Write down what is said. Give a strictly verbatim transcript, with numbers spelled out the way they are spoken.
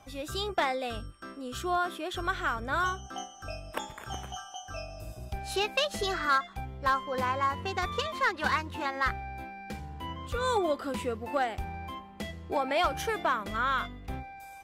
学新本领，你说学什么好呢？学飞行好，老虎来了，飞到天上就安全了。这我可学不会，我没有翅膀啊。